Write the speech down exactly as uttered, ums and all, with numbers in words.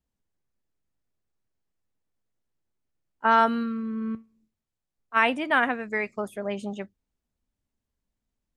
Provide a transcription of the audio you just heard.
Um, I did not have a very close relationship